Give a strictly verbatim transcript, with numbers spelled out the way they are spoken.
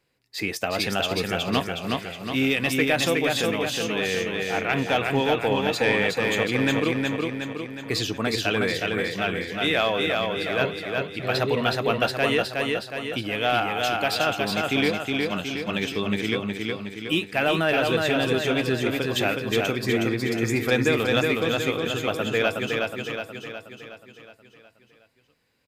si estabas sí, en las soluciones o no, no, no. Y en este y caso, en este pues, caso, pues eh, eh, arranca el juego con ese profesor Lindenbrook, que se supone que sale de, sale de una universidad o de la universidad y pasa por unas cuantas calles y llega a su casa, a su domicilio, bueno, se supone que es su domicilio, y cada una de las versiones de ocho bits es diferente, o sea, de ocho bits y de ocho bits es diferente, los gráficos, eso es bastante gracioso.